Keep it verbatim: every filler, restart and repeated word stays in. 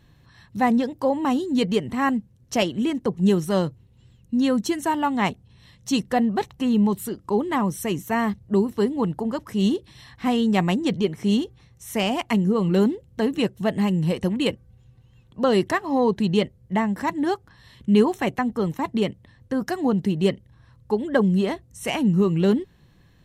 và những cỗ máy nhiệt điện than chạy liên tục nhiều giờ. Nhiều chuyên gia lo ngại, chỉ cần bất kỳ một sự cố nào xảy ra đối với nguồn cung cấp khí hay nhà máy nhiệt điện khí sẽ ảnh hưởng lớn tới việc vận hành hệ thống điện. Bởi các hồ thủy điện đang khát nước, nếu phải tăng cường phát điện từ các nguồn thủy điện cũng đồng nghĩa sẽ ảnh hưởng lớn